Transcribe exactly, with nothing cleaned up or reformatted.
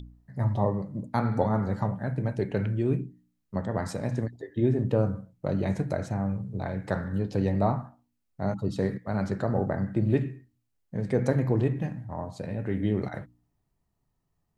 Không thôi, anh bọn anh sẽ không estimate từ trên đến dưới, mà các bạn sẽ estimate từ dưới lên trên và giải thích tại sao lại cần như thời gian đó. À, thì sẽ bạn anh sẽ có một bạn team lead, cái technical lead á, họ sẽ review lại.